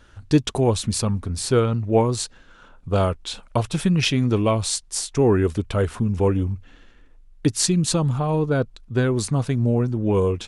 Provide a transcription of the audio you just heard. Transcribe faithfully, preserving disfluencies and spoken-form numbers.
did cause me some concern was that after finishing the last story of the Typhoon volume, it seemed somehow that there was nothing more in the world